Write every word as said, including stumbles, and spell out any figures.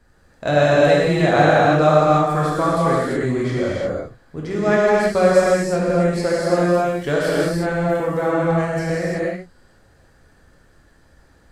Uh, thank you to Adam dot com for sponsoring Pretty Wee Show. Would you like to spice things up on your sex life just in time for Valentine's Day?